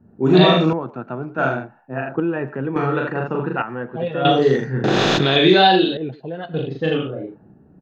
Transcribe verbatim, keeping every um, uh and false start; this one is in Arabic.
ودي برضه نقطة. طب انت يعني كل اللي هيتكلموا هيقول لك يا سابقة اعمال كنت بتعمل ايه؟ ما هي دي بقى اللي خلاني اقبل الرساله القليله.